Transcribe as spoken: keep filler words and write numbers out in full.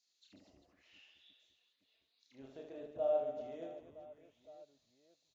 E o secretário Diego